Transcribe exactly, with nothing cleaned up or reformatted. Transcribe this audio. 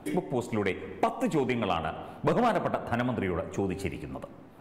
Facebook പോസ്റ്റിലൂടെ പത്ത് ചോദ്യങ്ങളാണ് ബഹുമാനപ്പെട്ട ധനമന്ത്രിയോട് ചോദിച്ചിരിക്കുന്നത്.